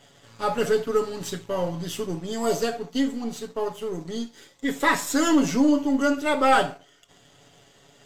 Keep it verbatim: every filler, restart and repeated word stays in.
a Prefeitura Municipal de Surubim, o Executivo Municipal de Surubim, e façamos junto um grande trabalho.